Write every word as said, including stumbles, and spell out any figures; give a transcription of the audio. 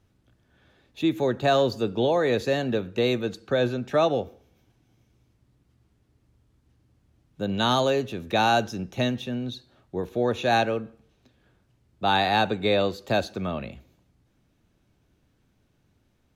She foretells the glorious end of David's present trouble. The knowledge of God's intentions were foreshadowed by Abigail's testimony.